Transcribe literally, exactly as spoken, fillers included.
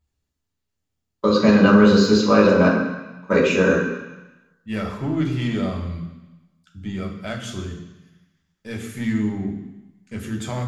Those kind of numbers assist wise, I'm not quite sure. Yeah, who would he um be up actually if you if you're talking